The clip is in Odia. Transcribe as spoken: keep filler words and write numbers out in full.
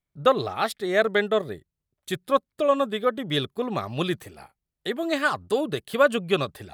"ଦ ଲାଷ୍ଟ ଏୟାରବେଣ୍ଡର"ରେ ଚିତ୍ରୋତ୍ତୋଳନ ଦିଗଟି ବିଲ୍‌କୁଲ୍ ମାମୁଲି ଥିଲା, ଏବଂ ଏହା ଆଦୌ ଦେଖିବା ଯୋଗ୍ୟ ନଥିଲା।